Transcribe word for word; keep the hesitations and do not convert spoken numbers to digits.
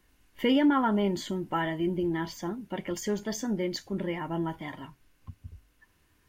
Feia malament son pare d'indignar-se perquè els seus descendents conreaven la terra.